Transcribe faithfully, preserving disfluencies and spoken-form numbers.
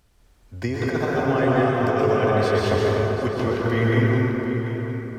ദീർഘകാലമായ വേർപാടിന് ശേഷം കുറ്റിയോട് വീണ്ടും